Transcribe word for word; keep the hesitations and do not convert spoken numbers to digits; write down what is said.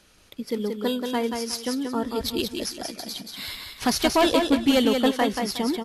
It's a local file system or H D F S file system. First of all, it would be a local file system.